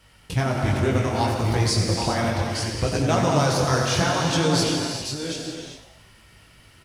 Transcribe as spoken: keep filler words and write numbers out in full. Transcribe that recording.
cannot be driven off the face of the planet, but nonetheless our challenges